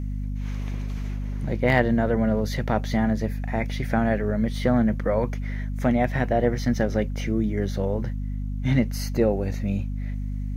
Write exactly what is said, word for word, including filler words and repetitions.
Like, I had another one of those hip-hop Santas. I actually found out at a rummage sale and it broke. Funny, I've had that ever since I was like two years old. And it's still with me.